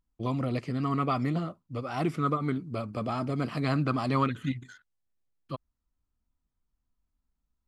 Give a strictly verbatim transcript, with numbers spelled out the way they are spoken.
مغامره، لكن انا وانا بعملها ببقى عارف ان انا بعمل ب- ببقى بعمل حاجه هندم عليها وانا فيه.